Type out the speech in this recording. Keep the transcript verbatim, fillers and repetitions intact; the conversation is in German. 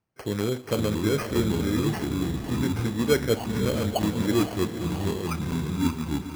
Tunnel kann man sehr schön sehen, wie sich zu jeder Kabine ein Boden